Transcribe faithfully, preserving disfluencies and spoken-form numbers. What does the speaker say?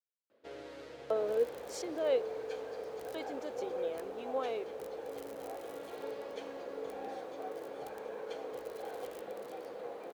呃，现在最近这几年，因为